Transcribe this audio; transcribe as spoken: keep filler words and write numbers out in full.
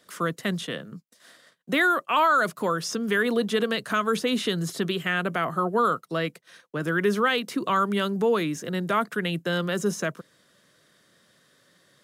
for attention. There are, of course, some very legitimate conversations to be had about her work, like whether it is right to arm young boys and indoctrinate them as a separate